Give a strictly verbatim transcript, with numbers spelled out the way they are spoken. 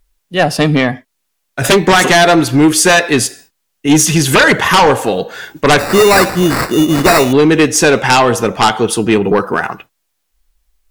Yeah, same here. I think Black Adam's moveset is he's he's very powerful, but I feel like he he got a limited set of powers that Apocalypse will be able to work around.